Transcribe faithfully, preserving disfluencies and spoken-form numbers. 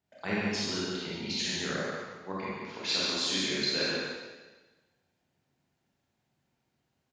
I once lived in Eastern Europe, working for several studios there.